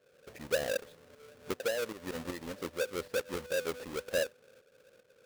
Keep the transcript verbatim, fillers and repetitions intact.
a few hours. The quality of your ingredients is what will set your better to your pet.